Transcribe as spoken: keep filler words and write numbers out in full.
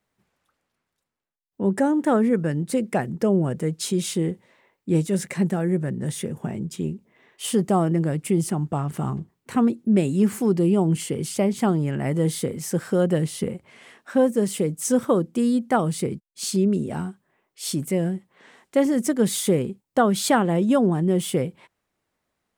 我刚到日本，最感动我的其实也就是看到日本的水环境，是到那个郡上八方，他们每一户的用水，山上引来的水是喝的水，喝着水之后第一道水洗米啊，洗着，但是这个水到下来用完的水